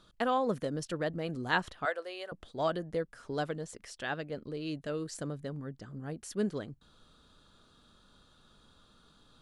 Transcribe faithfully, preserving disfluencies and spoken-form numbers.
At all of them, Mister Redmayne laughed heartily and applauded their cleverness extravagantly, though some of them were downright swindling.